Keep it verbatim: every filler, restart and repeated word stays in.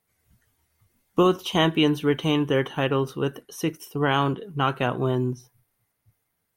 Both champions retained their titles with sixth round knockout wins.